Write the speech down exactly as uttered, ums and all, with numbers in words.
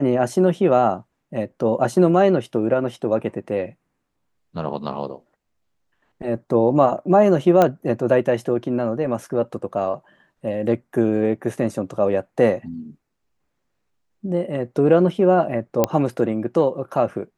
に足の日は、えっと、足の前の日と裏の日と分けてて、なるほど、なるほど。えっと、まあ、前の日は、えっと、大腿四頭筋なので、まあ、スクワットとか、えーレッグエクステンションとかをやって、うん。で、えっと、裏の日は、えっと、ハムストリングとカーフ